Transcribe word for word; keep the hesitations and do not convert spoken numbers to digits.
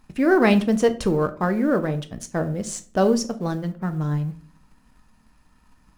If your arrangements at Tours are your arrangements, Aramis, those of London are mine.